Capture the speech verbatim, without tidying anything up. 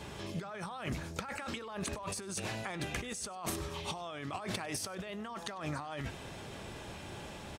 Go home. Pack up your lunch boxes and piss off home. Okay, so they're not going home.